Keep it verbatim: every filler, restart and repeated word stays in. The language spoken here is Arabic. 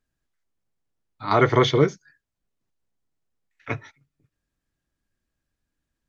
عارف رشا رزق؟